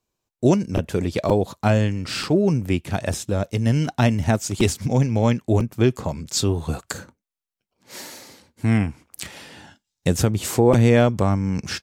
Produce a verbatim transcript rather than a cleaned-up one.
Und natürlich auch allen Schon-WKSlerInnen ein herzliches Moin Moin und willkommen zurück. Hm. Jetzt habe ich vorher beim